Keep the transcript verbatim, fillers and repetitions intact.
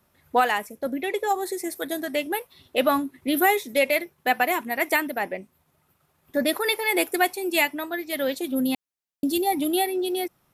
বলা আছে। তো ভিডিওটিকে অবশ্যই শেষ পর্যন্ত দেখবেন এবং রিভাইজ ডেটের ব্যাপারে আপনারা জানতে পারবেন। তো দেখুন এখানে দেখতে পাচ্ছেন যে এক নম্বরে যে রয়েছে জুনিয়র ইঞ্জিনিয়ার জুনিয়র ইঞ্জিনিয়ার